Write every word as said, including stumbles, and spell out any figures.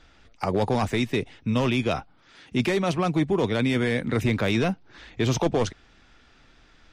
Agua con aceite, no liga. ¿Y qué hay más blanco y puro que la nieve recién caída? Esos copos